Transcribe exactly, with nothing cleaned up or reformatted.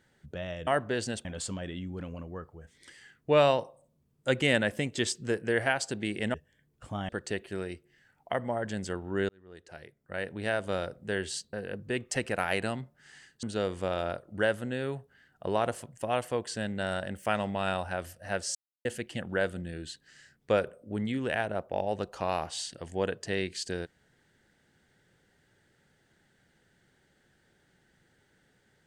bad our business and somebody that you wouldn't want to work with? Well, again, I think just that there has to be in our client particularly, our margins are really, really tight, right? We have a, there's a big ticket item in terms of uh, revenue. A lot of a lot of folks in uh, in Final Mile have have significant revenues, but when you add up all the costs of what it takes to